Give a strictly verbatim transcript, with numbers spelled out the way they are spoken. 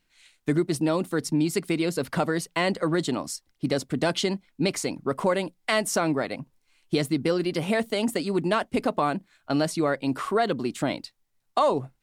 The group is known for its music videos of covers and originals. He does production, mixing, recording, and songwriting. He has the ability to hear things that you would not pick up on unless you are incredibly trained. Oh,